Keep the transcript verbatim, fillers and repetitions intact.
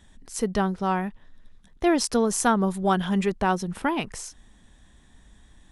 said Danglars. "There is still a sum of one hundred thousand francs."